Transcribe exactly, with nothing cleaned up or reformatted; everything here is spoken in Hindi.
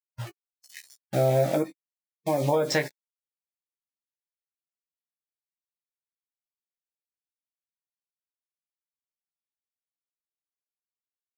uh, oh, बहुत अच्छा